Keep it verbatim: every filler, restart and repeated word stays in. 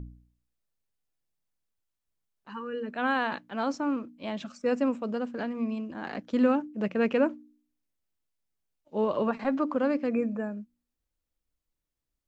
هقول لك، انا انا اصلا يعني شخصياتي المفضله في الانمي مين؟ آه، كيلوا ده كده كده. و- وبحب كورابيكا جدا.